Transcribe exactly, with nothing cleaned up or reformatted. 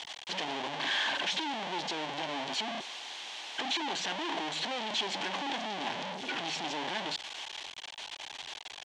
Что я могу сделать для Монти? Почему собаку устроили через проход от меня? Объяснил Градус.